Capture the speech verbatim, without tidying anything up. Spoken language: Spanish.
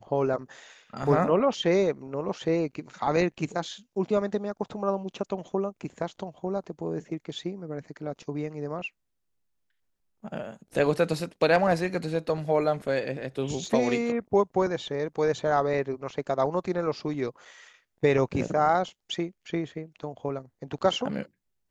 Holland. Pues no Ajá. lo sé, no lo sé. Qui- A ver, quizás últimamente me he acostumbrado mucho a Tom Holland. Quizás Tom Holland te puedo decir que sí, me parece que lo ha hecho bien y demás. Eh, ¿Te gusta? Entonces, podríamos decir que entonces Tom Holland fue, es, es tu favorito. Sí, pu- puede ser, puede ser. A ver, no sé, cada uno tiene lo suyo, pero Eh, quizás sí, sí, sí, Tom Holland. ¿En tu A caso? mí,